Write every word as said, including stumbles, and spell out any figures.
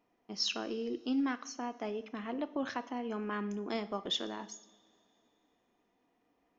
اسرائیل این مقصد در یک محل پرخطر یا ممنوعه واقع شده است.